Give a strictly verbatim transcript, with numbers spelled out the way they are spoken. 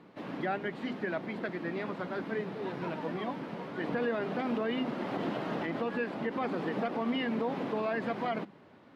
Ya no existe la pista que teníamos acá al frente, ya se la comió, se está levantando ahí. Entonces, ¿qué pasa? Se está comiendo toda esa parte.